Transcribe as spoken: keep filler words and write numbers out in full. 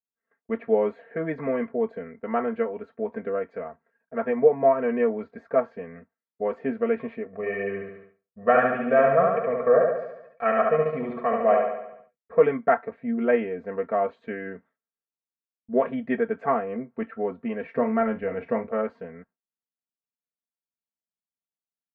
which was, who is more important, the manager or the sporting director? And I think what Martin O'Neill was discussing was his relationship with Randy Lerner, if I'm correct. And I think he was kind of like pulling back a few layers in regards to what he did at the time, which was being a strong manager and a strong person.